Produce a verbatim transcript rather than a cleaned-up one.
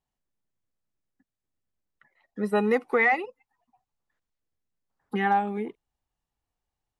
مذنبكوا يعني. يا لهوي.